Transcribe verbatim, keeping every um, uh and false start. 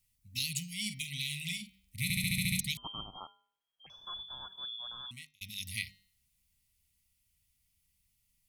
बाजुई बंगलांगली में आबाद है।